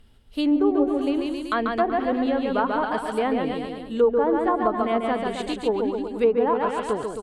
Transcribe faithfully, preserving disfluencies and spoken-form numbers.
हिंदू मुस्लिम आंतरधर्मीय विवाह असल्याने लोकांचा बघण्याचा दृष्टिकोन वेगळा असतो.